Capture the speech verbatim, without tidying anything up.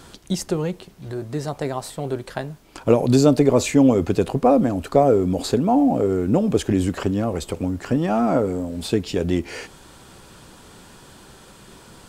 Historique de désintégration de l'Ukraine? Alors, désintégration, euh, peut-être pas, mais en tout cas, euh, morcellement, euh, non, parce que les Ukrainiens resteront Ukrainiens. Euh, on sait qu'il y a des...